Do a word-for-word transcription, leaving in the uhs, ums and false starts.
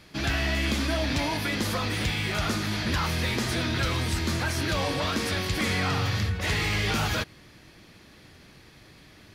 Ain't no moving from here, nothing to lose, has no one to fear.